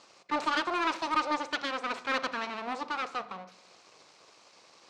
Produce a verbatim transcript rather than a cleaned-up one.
Considerat una de les figures més destacades de l'escola catalana de música del seu temps.